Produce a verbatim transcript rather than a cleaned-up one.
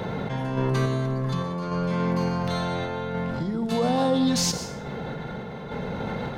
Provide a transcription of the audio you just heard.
You waste